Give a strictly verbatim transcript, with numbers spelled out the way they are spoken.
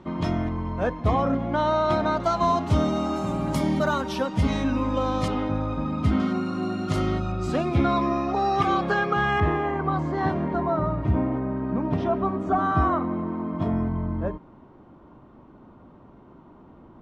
E torna una volta in braccio a chillula, se innamora di me, ma sentimi, non ci pensare.